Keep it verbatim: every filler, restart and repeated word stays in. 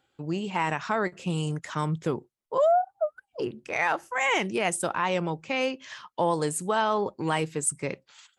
we had a hurricane come through. Ooh, girlfriend. Yeah. So I am okay. All is well. Life is good.